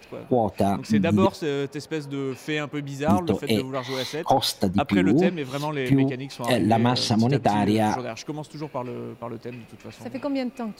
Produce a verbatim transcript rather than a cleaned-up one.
Quota. Donc c'est d'abord cette espèce de fait un peu bizarre, le fait de vouloir jouer à sept. Après le thème, et vraiment les mécaniques sont arrivées. La massa monetaria. Je commence toujours par le, par le thème de toute façon. Ça fait combien de temps que